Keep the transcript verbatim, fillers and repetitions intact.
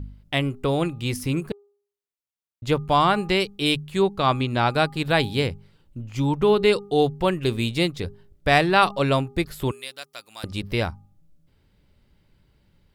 Anton Geesink Japan दे एकियो Kaminaga गी र्हाइयै judo दे open division च पैह्‌ला ओलंपिक सुन्ने दा तगमा जित्तेआ।